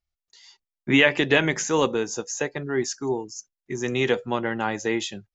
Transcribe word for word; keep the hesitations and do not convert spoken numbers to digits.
The academic syllabus of secondary schools is in need of modernization.